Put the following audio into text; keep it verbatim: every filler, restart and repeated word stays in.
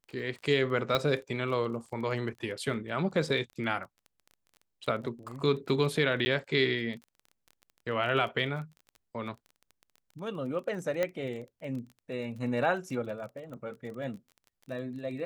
que es que, ¿verdad?, se destinen lo- los fondos a investigación. Digamos que se destinaron. O sea, ¿tú, Ok. tú tú considerarías que, que vale la pena o no? Bueno, yo pensaría que en, en general sí vale la pena, porque bueno, la, la idea